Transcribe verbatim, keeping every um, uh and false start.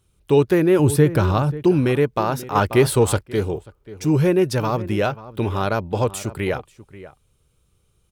तोते ने उसे कहा, तुम मेरे पास आके सो सकते हो। चूहे ने जवाब दिया, तुम्हारा बहुत शुक्रिया।